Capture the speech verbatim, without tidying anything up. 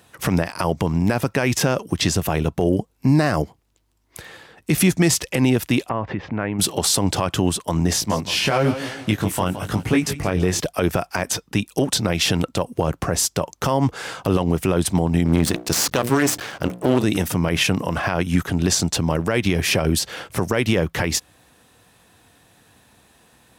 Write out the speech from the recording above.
from their album Navigator, which is available now. If you've missed any of the artist names or song titles on this month's show, you can find a complete playlist over at the altnation dot wordpress dot com, along with loads more new music discoveries and all the information on how you can listen to my radio shows for Radio Case.